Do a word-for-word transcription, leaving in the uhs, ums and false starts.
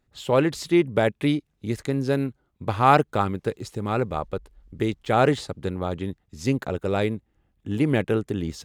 solid state battery, یِتھ کٔنۍ زَن بَہار کامہِ تہٕ اِستعمال باپتھ بیٚیہِ چارج سپدن واجیٚنۍ زِنک الکلاین، لی میٹل تہٕ لی